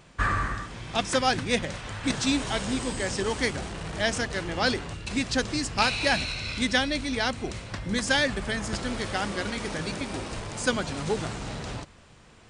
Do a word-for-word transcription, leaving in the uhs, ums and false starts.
अब सवाल ये है कि चीन अग्नि को कैसे रोकेगा। ऐसा करने वाले ये छत्तीस हाथ क्या है, ये जानने के लिए आपको मिसाइल डिफेंस सिस्टम के काम करने के तरीके को समझना होगा।